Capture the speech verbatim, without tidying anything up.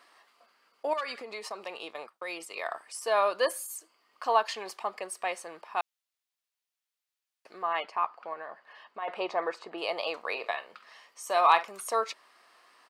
Or you can do something even crazier. So this collection is Pumpkin Spice and Pug. My top corner, my page numbers to be in a raven. So I can search